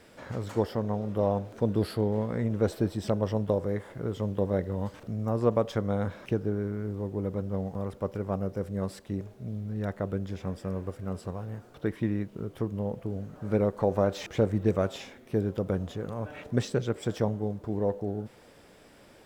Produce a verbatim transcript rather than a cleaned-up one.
zgłoszoną do Funduszu Inwestycji Samorządowych rządowego. No zobaczymy, kiedy w ogóle będą rozpatrywane te wnioski, jaka będzie szansa na dofinansowanie. W tej chwili trudno tu wyrokować, przewidywać, kiedy to będzie. No, myślę, że w przeciągu pół roku.